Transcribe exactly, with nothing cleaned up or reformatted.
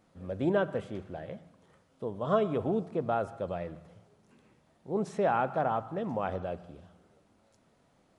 Medina तशरीफ़ लाए तो वहाँ यहूद के बाज़ कबाइल थे, उनसे आकर आपने मुआहिदा किया